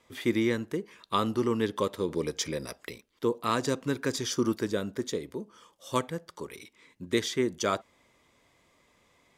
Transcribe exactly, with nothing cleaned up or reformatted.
ফিরিয়ে আনতে আন্দোলনের কথাও বলেছিলেন আপনি। তো আজ আপনার কাছে শুরুতে জানতে চাইব, হঠাৎ করে দেশে জাত